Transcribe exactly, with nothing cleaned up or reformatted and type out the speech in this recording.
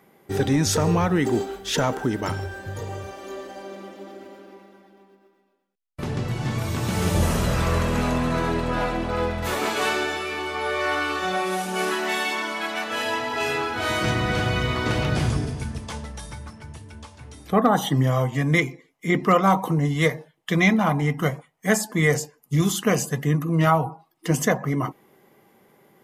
သတင်းစာမားတွေကိုရှာဖွေပါသောတာရှင်များယနေ့ဧပြီလခုနှစ်ရက်တနင်္လာနေ့အတွက် S B S Newsflash သတင်းထူးများကိုတင်ဆက်ပေးမှာ